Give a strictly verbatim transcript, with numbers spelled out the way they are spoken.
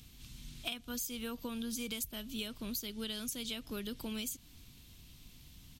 É possível conduzir esta via com segurança de acordo com esse